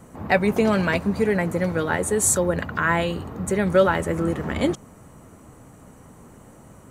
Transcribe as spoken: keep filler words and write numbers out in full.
everything on my computer and I didn't realize this. So when I didn't realize, I deleted my intro.